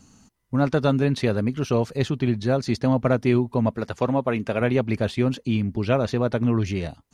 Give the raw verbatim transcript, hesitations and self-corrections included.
Una altra tendència de Microsoft és utilitzar el sistema operatiu com a plataforma per integrar-hi aplicacions i imposar la seva tecnologia.